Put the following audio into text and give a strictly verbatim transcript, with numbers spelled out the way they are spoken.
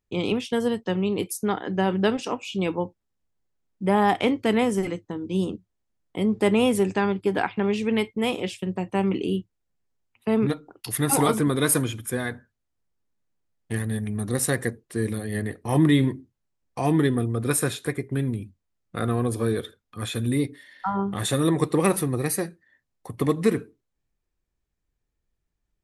يعني ايه مش نازل التمرين؟ it's not ده ده مش اوبشن يا بابا، ده انت نازل التمرين، انت نازل تعمل كده، احنا مش بنتناقش في انت هتعمل ايه. فاهم؟ لا، وفي نفس فاهم الوقت قصدي؟ المدرسة مش بتساعد. يعني المدرسة كانت، لا يعني عمري عمري ما المدرسة اشتكت مني انا وانا صغير. عشان ليه؟ اه. عشان انا لما كنت بغلط في المدرسة كنت بتضرب.